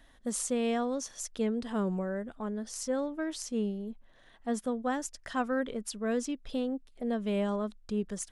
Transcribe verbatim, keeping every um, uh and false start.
The sails skimmed homeward on a silver sea as the west covered its rosy pink in a veil of deepest